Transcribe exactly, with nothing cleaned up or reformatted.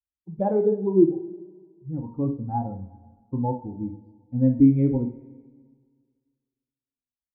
better than Louisville. Yeah, we're close to mattering for multiple weeks. And then being able to